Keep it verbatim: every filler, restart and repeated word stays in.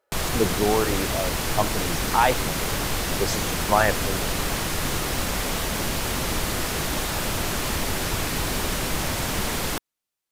majority of companies, I think, this is just my opinion,